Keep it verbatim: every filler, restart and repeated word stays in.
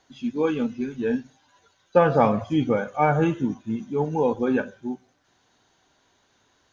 许多影评人赞赏剧本暗黑主题、幽默和演出。